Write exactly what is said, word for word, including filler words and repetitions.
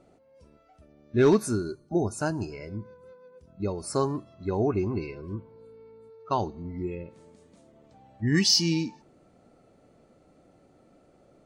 刘子末三年，有僧游陵陵，告于曰：余兮